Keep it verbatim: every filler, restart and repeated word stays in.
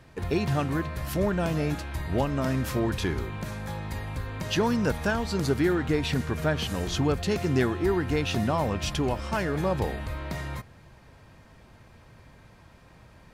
at eight hundred, four nine eight, one nine four two. Join the thousands of irrigation professionals who have taken their irrigation knowledge to a higher level.